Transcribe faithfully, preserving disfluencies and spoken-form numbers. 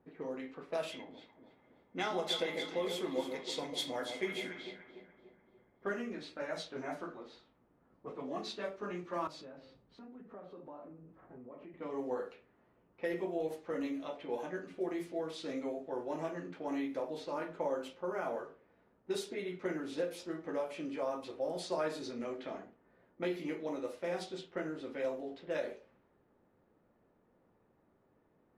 security professionals. Now let's take a closer look at some smart features. Printing is fast and effortless. With a one-step printing process, simply press a button and watch it go to work. Capable of printing up to one hundred forty-four single or one hundred twenty double-sided cards per hour, this speedy printer zips through production jobs of all sizes in no time, making it one of the fastest printers available today.